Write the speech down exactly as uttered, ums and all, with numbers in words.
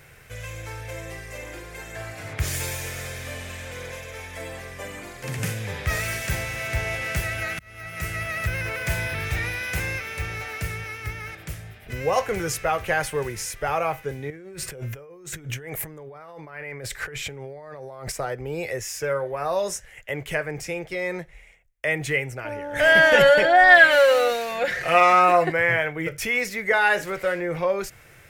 Welcome to the Spoutcast, where we spout off the news to those who drink from the well. My name is Christian Warren. Alongside me is Sarah Wells and Kevin Tinkin, and Jane's not here. Oh, man. We teased you guys with our new host.